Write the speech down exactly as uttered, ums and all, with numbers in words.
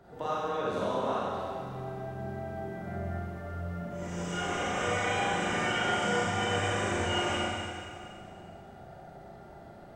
Father is all about.